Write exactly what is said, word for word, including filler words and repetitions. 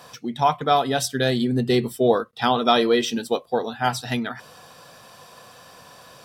We talked about yesterday, even the day before, talent evaluation is what Portland has to hang their